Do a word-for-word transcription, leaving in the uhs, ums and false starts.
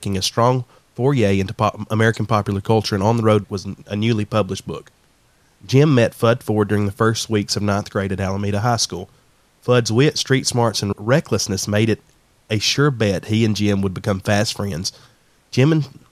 making a strong foray into pop- American popular culture, and On the Road was a newly published book. Jim met Fudd Ford during the first weeks of ninth grade at Alameda High School. Fudd's wit, street smarts, and recklessness made it a sure bet he and Jim would become fast friends. Jim and